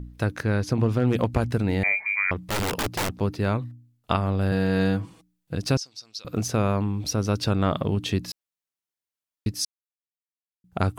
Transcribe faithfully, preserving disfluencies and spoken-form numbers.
tak som bol veľmi opatrný, odtiaľ potiaľ, ale časom som sa, som sa začal naučiť, ako